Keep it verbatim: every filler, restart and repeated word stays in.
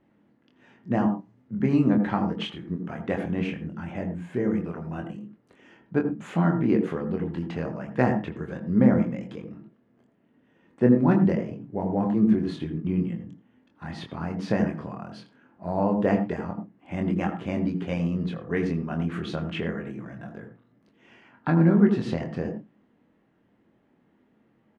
Now, being a college student, by definition, I had very little money. But far be it for a little detail like that to prevent merrymaking. Then one day, while walking through the student union, I spied Santa Claus, all decked out, handing out candy canes or raising money for some charity or another. I went over to Santa